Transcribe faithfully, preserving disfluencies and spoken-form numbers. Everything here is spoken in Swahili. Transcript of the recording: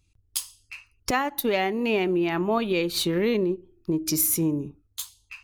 Tatu ya nne ya mia moja ishirini ni tisini.